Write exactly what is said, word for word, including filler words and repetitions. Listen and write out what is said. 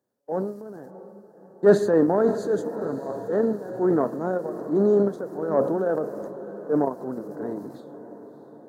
on mõned, kes ei maitse surma, enne kui nad näevad inimese poja tulevat tema kuningriigis.